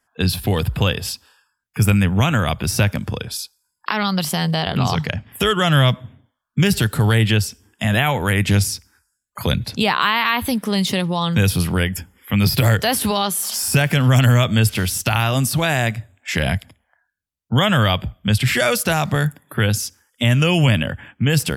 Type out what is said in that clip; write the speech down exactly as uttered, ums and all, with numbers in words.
is fourth place. Because then the runner-up is second place. I don't understand that at That's all. Okay. Third runner-up, Mister Courageous and Outrageous, Clint. Yeah, I, I think Clint should have won. This was rigged from the start. This was. Second runner-up, Mister Style and Swag, Shaq. Runner-up, Mister Showstopper, Chris. And the winner, Mister